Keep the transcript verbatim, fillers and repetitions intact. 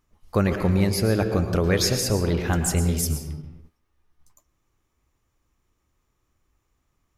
con el comienzo de la controversia sobre el jansenismo.